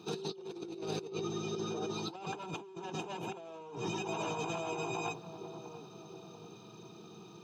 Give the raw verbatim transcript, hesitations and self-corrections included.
Welcome to the Frisco.